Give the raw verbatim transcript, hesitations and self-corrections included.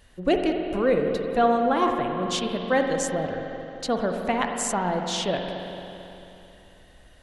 Wicked brute fell a laughing when she had read this letter, till her fat sides shook.